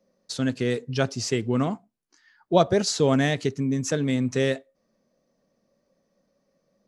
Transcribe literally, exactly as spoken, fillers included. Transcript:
persone che già ti seguono o a persone che tendenzialmente